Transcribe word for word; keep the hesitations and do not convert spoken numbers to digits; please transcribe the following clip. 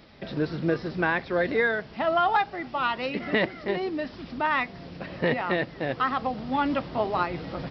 This is Missus Max right here. Hello, everybody. This is me, Missus Max. Yeah, I have a wonderful life.